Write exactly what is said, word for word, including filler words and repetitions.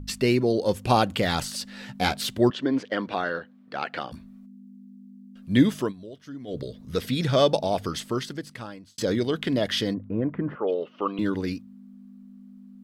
stable of podcasts at sportsmans empire dot com. New from Moultrie Mobile, the Feed Hub offers first-of-its-kind cellular connection and control for nearly